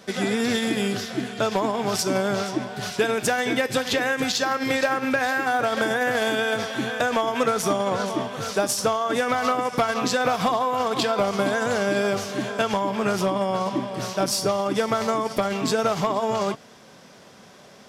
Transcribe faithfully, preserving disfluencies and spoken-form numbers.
امام حسین دلتنگ تو که میشم میرم به حرمه امام رضا دستای منو پنجره ها کرمه امام رضا دستای منو پنجره ها